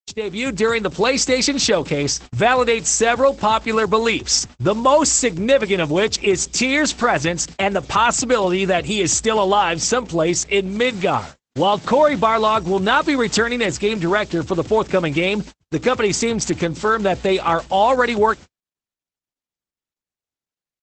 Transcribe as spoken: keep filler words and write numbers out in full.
Debuted during the PlayStation Showcase, validates several popular beliefs, the most significant of which is Tyr's presence and the possibility that he is still alive someplace in Midgard. While Cory Barlog will not be returning as game director for the forthcoming game, the company seems to confirm that they are already working